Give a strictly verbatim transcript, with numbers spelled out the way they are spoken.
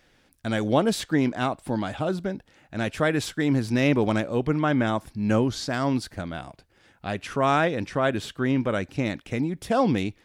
And I want to scream out for my husband, and I try to scream his name, but when I open my mouth, no sounds come out. I try and try to scream, but I can't. Can you tell me